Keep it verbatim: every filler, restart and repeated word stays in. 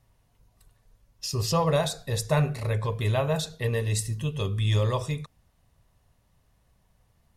Sus obras están recopiladas en el Instituto Biológico